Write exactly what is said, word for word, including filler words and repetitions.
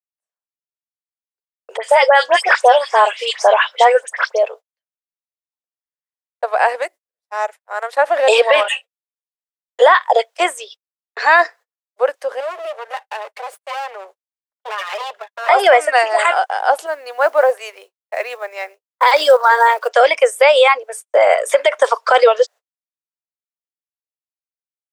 بس بقول لك اختيارات هتعرفيه بصراحة، مش عايزة اديك اختيارات. طب اهبط، عارفة انا مش عارفة غير اهبطي. لا ركزي. ها برتغالي ولا كريستيانو لعيبة. ايوه يا ستي اصلا نيمار برازيلي تقريبا يعني. ايوه ما انا كنت اقولك ازاي يعني، بس سيبتك تفكري برضه.